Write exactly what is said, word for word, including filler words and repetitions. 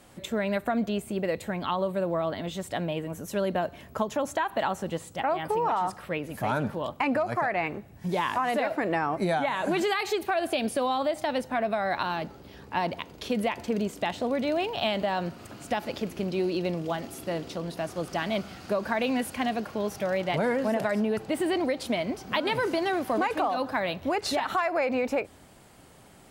touring. They're from D C, but they're touring all over the world, and it was just amazing. So it's really about cultural stuff, but also just step oh, dancing, cool. which is crazy, crazy Fun. cool. And go-karting. Like yeah. On a so, different note. Yeah. Yeah, which is actually it's part of the same. So all this stuff is part of our uh, uh, kids activity special we're doing, and um, stuff that kids can do even once the Children's Festival is done. And go-karting, this is kind of a cool story that Where is one this? of our newest, this is in Richmond. Nice. I'd never been there before. Michael, go-karting. Which yeah. highway do you take?